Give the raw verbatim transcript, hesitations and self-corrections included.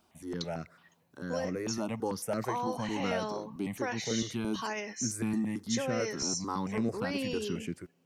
و حالا یه ذره بازتر فکر میکنیم و به این فکر میکنیم که زندگی شاید معانی مختلفی داشته باشه تو